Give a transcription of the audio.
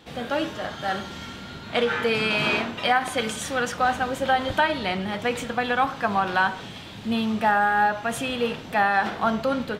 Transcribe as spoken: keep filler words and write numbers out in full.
toitlejatel, eriti jah, sellises suures kohas nagu seda on ju Tallinn, et võiks seda palju rohkem olla ning basiilik on tuntud